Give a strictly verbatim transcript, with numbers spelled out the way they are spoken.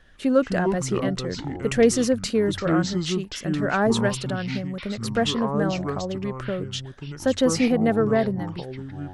She looked up as he entered. The traces of tears were on her cheeks, and her eyes rested on him with an expression of melancholy reproach, such as he had never read in them before.